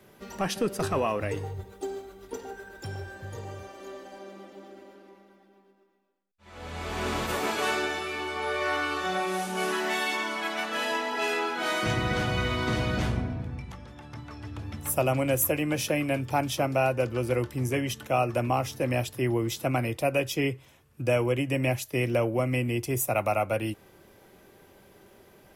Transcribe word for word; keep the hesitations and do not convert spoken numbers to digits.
پښتو څخه واورئ. سلامونه ستړي مشئ. نن پنځشنبه د دوه زره پنځه ویشت کال د مارچ د میاشتې اووه ویشتمه نیټه ده چې د وري د میاشتې له اوومې نیټې سره برابري.